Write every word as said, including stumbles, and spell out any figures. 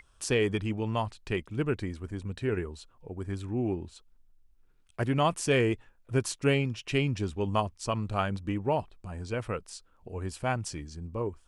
say that he will not take liberties with his materials or with his rules. I do not say that strange changes will not sometimes be wrought by his efforts or his fancies in both.